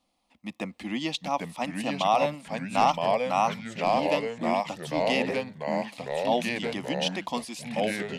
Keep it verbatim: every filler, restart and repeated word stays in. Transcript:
mit dem Pürierstab fein zermahlen, nach und nach verlieren, Öl dazugeben, auf die gewünschte Konsistenz